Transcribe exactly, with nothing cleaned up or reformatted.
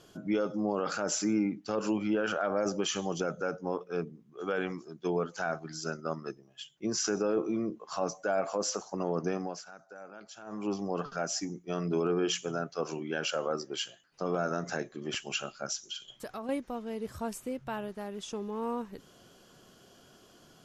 بیاد مرخصی تا روحیش عوض بشه مجدد ما بریم دوباره تحویل زندان بدیمش. این صدا این درخواست خانواده ماست، حداقل چند روز مرخصی میان دوره بهش بدن تا روحیش عوض بشه تا بعداً تکلیفش مشخص بشه. آقای باقری، خواسته برادر شما